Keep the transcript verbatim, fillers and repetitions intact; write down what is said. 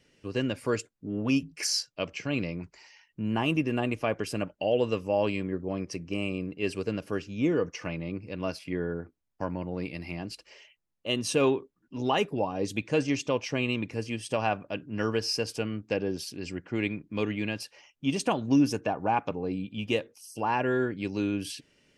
within the first weeks of training, ninety to ninety-five percent of all of the volume you're going to gain is within the first year of training, unless you're hormonally enhanced. And so likewise, because you're still training, because you still have a nervous system that is, is recruiting motor units, you just don't lose it that rapidly. You get flatter, you lose